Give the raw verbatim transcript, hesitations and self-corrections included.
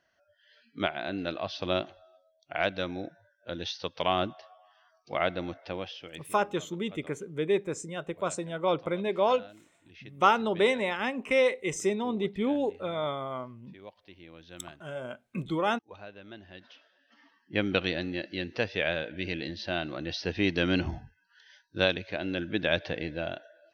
مع أن الأصل عدم الاستطراد وعدم التوسع. Infatti, ho subito che vedete segnate qua, segna gol, prende gol, vanno bene anche e se non di più uh, uh, durante. وهذا منهج ينبغي أن ينتفع به الإنسان وأن يستفيد منه، ذلك أن البدعة إذا